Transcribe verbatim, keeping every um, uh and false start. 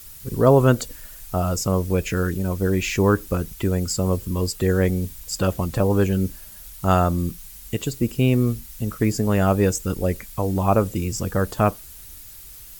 relevant, uh, some of which are, you know, very short, but doing some of the most daring stuff on television. Um, it just became increasingly obvious that, like, a lot of these, like our top